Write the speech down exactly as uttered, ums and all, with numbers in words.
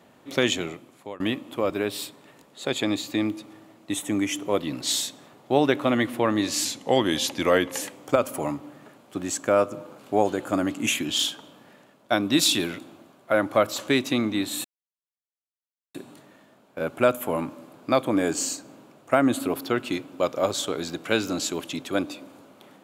Pleasure for me to address such an esteemed, distinguished audience. World Economic Forum is always the right platform to discuss world economic issues. And this year, I am participating in this uh, platform not only as Prime Minister of Turkey, but also as the presidency of G twenty.